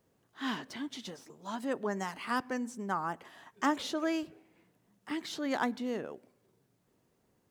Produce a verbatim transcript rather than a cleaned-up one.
Ah, don't you just love it when that happens? Not. Actually, actually I do.